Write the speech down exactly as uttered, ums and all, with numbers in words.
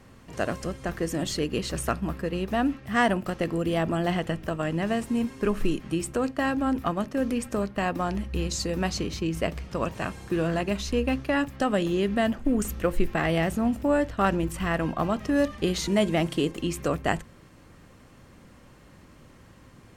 aratott a közönség és a szakma körében. Három kategóriában lehetett tavaly nevezni: profi dísztortában, amatőr dísztortában és mesés ízek torta különlegességekkel. Tavalyi évben húsz profi pályázónk volt, harminchárom amatőr és negyvenkét íztortát